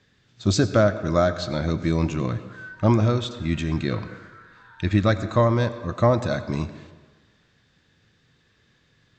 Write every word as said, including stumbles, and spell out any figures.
So sit back, relax, and I hope you'll enjoy. I'm the host, Eugene Gill. If you'd like to comment or contact me,